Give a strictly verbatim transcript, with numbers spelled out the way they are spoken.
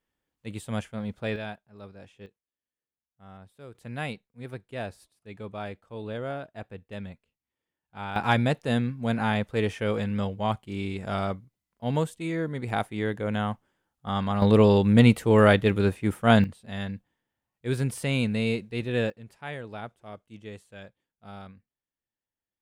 Thank you so much for letting me play that. I love that shit. Uh, so tonight we have a guest. They go by Cholera Epidemic. Uh, I met them when I played a show in Milwaukee uh, almost a year, maybe half a year ago now, um, on a little mini tour I did with a few friends, and it was insane. They they did an entire laptop D J set. Um,